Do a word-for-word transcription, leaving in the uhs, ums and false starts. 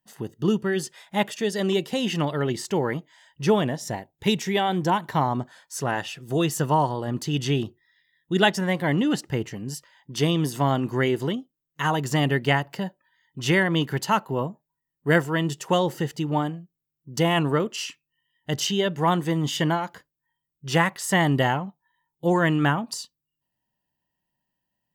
with bloopers, extras, and the occasional early story, join us at patreon.com slash voiceofallmtg. We'd like to thank our newest patrons, James Von Gravely, Alexander Gatka, Jeremy Kritakwo, Reverend twelve fifty-one, Dan Roach, Achia Bronvin Shinnok, Jack Sandow, Oren Mount,